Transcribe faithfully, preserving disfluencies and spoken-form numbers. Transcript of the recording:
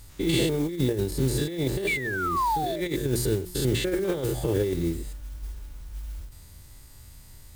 Igenwilen ttmeslayen tacenwit, tutlayt-nsen tettemcabi ɣer teqbaylit.